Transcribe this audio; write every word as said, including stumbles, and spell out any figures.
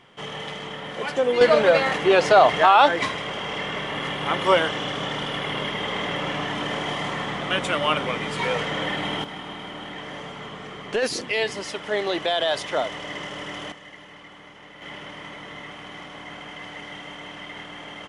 It's going to live in the D S L. Yeah, huh? I, I'm clear. I mentioned I wanted one of these together. This is a supremely badass truck.